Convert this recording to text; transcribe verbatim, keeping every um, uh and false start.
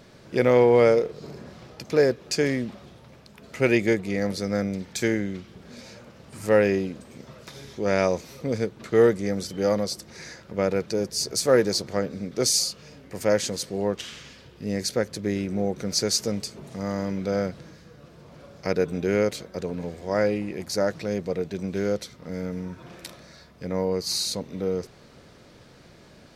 You know, uh, to play two pretty good games and then two very, well, poor games, to be honest about it, it's it's very disappointing. This professional sport, you expect to be more consistent, and uh, I didn't do it. I don't know why exactly, but I didn't do it. Um, you know, it's something to